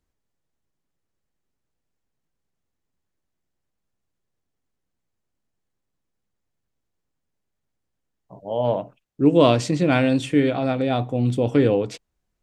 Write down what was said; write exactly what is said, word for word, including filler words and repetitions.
哦，如果新西兰人去澳大利亚工作，会有